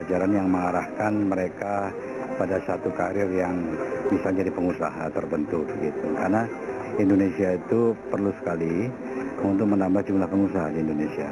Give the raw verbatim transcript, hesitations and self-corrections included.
Pelajaran yang mengarahkan mereka pada satu karir yang bisa jadi pengusaha tertentu gitu. Karena Indonesia itu perlu sekali untuk menambah jumlah pengusaha di Indonesia.